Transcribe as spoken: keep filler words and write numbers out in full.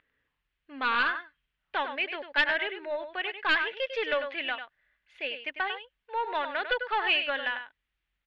ମା, ତମେ ଦୋକାନରେ ମୋ ଉପରେ କାହିଁକି ଚିଲଉଥିଲ? ସେଇଥିପାଇଁ ମୋ ମନ ଦୁଃଖ ହେଇଗଲା।